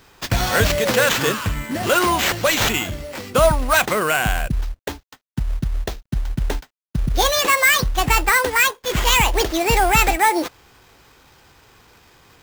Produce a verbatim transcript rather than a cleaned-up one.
First contestant, Lil Spicy, the Rapper Rat. Give me the mic, cause I don't like to share it with you little rabbit rodents.